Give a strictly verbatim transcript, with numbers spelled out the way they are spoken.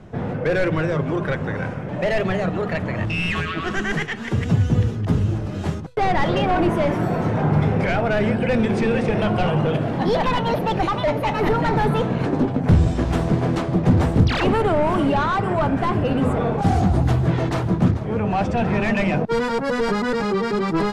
ಬೇರೆಯವ್ರು ಮಾಡಿದ್ರೆ ಅವ್ರು ಮೂರು ಕರೆಕ್ಟ್ ಆಗಿದ್ದಾರೆ ಬೇರೆಯವ್ರು ಮಾಡಿದ್ರೆ ಅವ್ರು ಮೂರು ಕರೆಕ್ಟ್ ಆಗಿದ್ದಾರೆ ಸರ್ ಅಲ್ಲಿ ನೋಡಿ ಸರ್ ಕ್ಯಾಮೆರಾ ಈ ಕಡೆ ನಿಲ್ಸಿದ್ರೆ ಚೆನ್ನಾಗಿ ಕಾಣುತ್ತೆ ಈ ಕಡೆ ನಿಲ್ಸಬೇಕು ಬನ್ನಿ ಒಂದ್ಸಲ ಜೂಮ್ ಮಾಡಿ ತೋರಿಸಿ ಇವರು ಯಾರು ಅಂತ ಹೇಳಿ ಸರ್ ಇವರು ಮಾಸ್ಟರ್ ಹಿರಣ್ಣಯ್ಯ